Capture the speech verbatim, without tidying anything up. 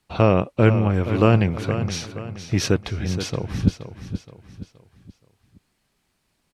her own way of learning things, he said to himself.